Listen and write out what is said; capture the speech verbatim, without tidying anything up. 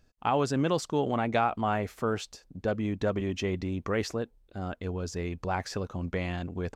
I was in middle school when I got my first W W J D bracelet. Uh, it was a black silicone band with